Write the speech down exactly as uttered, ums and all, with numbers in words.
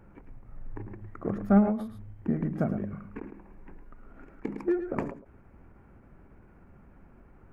Cortamos y aquí también. ¿Sí?